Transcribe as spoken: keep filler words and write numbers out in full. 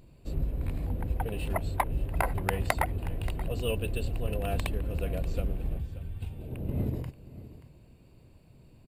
finishers the race. I was a little bit disappointed last year because I got seventh.